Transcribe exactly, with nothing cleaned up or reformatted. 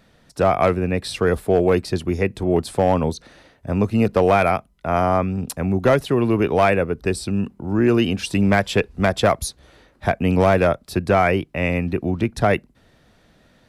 uh, over the next three or four weeks as we head towards finals. And looking at the ladder, um, and we'll go through it a little bit later, but there's some really interesting match matchups happening later today, and it will dictate